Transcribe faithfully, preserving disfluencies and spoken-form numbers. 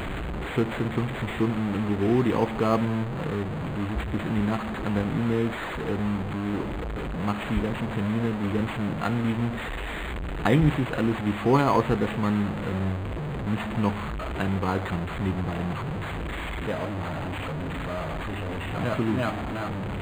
vierzehn, fünfzehn Stunden im Büro, die Aufgaben, äh, du sitzt bis in die Nacht an deinen E-Mails, ähm, du machst die ganzen Termine, die ganzen Anliegen. Eigentlich ist alles wie vorher, außer dass man ähm, nicht noch einen Wahlkampf nebenbei machen muss. Der auch mal anstrengend war, sicherlich. Absolut. Ja, ja, ja.